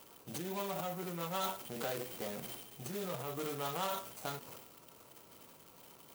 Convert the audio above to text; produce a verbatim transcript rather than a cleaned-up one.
じゅうごの歯車がにかい転、じゅうの歯車がさんかい転。